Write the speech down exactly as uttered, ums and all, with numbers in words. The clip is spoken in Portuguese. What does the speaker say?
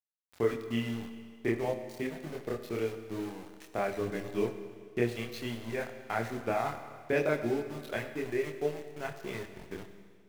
Foi, e teve uma oficina que a minha professora do estágio organizou, que a gente ia ajudar pedagogos a entenderem como ensinar ciência, entendeu?